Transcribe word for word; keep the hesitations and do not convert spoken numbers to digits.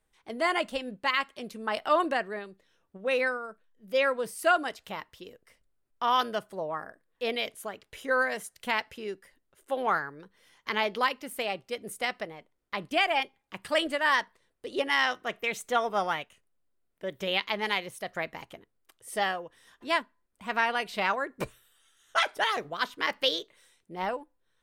And then I came back into my own bedroom where there was so much cat puke on the floor in its like purest cat puke form. And I'd like to say I didn't step in it. I didn't. I cleaned it up. But, you know, like there's still the like the damn. And then I just stepped right back in it. So, yeah. Have I like showered? Did I wash my feet? No.